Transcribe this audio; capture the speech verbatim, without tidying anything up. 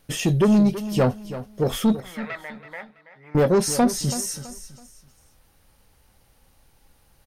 Monsieur Dominique Tian, pour soutenir l'amendement numéro cent six.